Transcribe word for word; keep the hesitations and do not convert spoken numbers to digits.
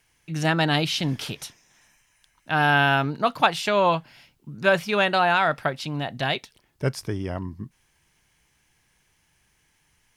examination kit. Um, not quite sure. Both you and I are approaching that date. That's the um,